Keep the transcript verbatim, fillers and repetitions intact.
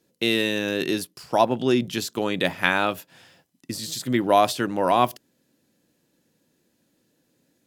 is probably just going to have, is just going to be rostered more often.